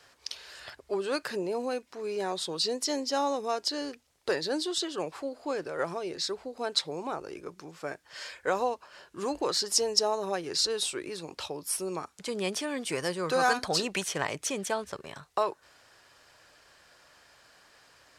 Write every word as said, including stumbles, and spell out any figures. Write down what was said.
我觉得肯定会不一样。首先建交的话，这本身就是一种互惠的，然后也是互换筹码的一个部分。然后如果是建交的话，也是属于一种投资嘛。就年轻人觉得就是说跟统一比起来，建交怎么样？哦、呃。